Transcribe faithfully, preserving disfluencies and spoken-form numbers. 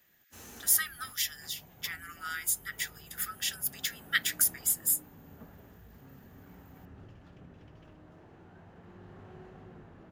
The same notions generalize naturally to functions between metric spaces.